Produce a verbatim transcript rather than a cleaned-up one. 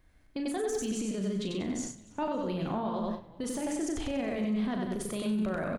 In some species of the genus, probably in all, the sexes pair and inhabit the same burrow.